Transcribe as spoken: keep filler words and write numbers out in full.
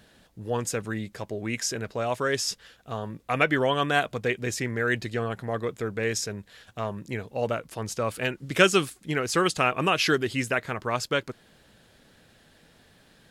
once every couple weeks in a playoff race. Um, I might be wrong on that, but they, they seem married to Gyeongan Camargo at third base and, um, you know, all that fun stuff. And because of, you know, service time, I'm not sure that he's that kind of prospect, but